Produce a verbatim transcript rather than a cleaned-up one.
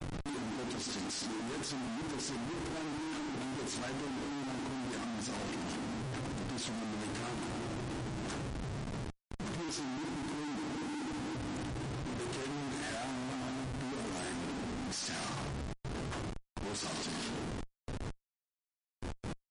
ihren Gottesdienst. Jetzt wird das im Buchplan und dann geht es weiter und irgendwann kommen die anders auch noch. Das ist vom Amerikaner. Wir sind mittendrin. Wir bekennen, Herr, du allein bist Herr. Großartig.